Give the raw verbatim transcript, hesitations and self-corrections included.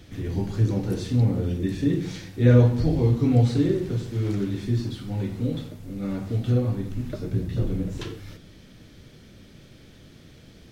les représentations euh, des faits. Et alors pour euh, commencer, parce que les faits c'est souvent les contes, on a un conteur avec nous qui s'appelle Pierre de Metz.